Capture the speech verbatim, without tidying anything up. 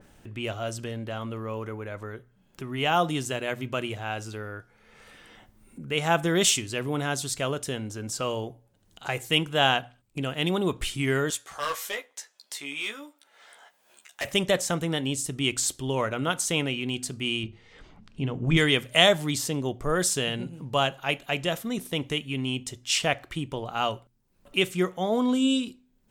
be a husband down the road or whatever. The reality is that everybody has their, they have their issues. Everyone has their skeletons. And so I think that, you know, anyone who appears perfect to you, I think that's something that needs to be explored. I'm not saying that you need to be, you know, weary of every single person, mm-hmm. but I, I definitely think that you need to check people out. If you're only